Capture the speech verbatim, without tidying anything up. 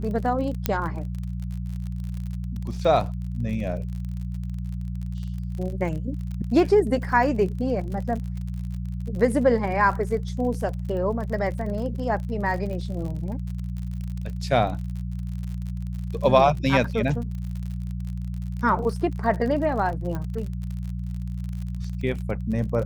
ये बताओ ये क्या है? गुस्सा नहीं यार। नहीं, ये चीज दिखाई देती है, मतलब विजिबल है, आप इसे छू सकते हो, मतलब ऐसा नहीं कि आपकी इमेजिनेशन में है। अच्छा, तो आवाज नहीं आती है ना? हाँ, उसके फटने पे आवाज नहीं आती। उसके फटने पर